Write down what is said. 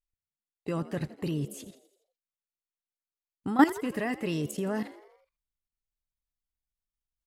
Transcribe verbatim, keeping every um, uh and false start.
Петр Третий. Мать Петра Третьего,